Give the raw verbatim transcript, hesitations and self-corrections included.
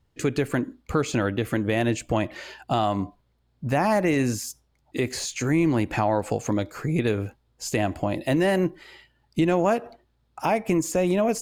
to a different person or a different vantage point. Um, that is extremely powerful from a creative standpoint. And then, you know what? I can say, you know what,